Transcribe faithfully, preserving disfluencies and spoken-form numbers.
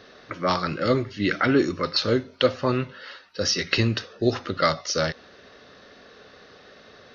und waren irgendwie alle überzeugt davon, dass ihr Kind hochbegabt sei.